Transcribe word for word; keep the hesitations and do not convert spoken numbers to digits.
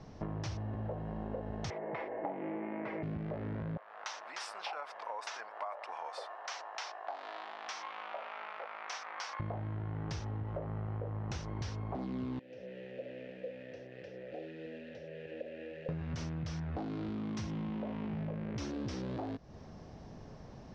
Wissenschaft aus dem Bartelhaus.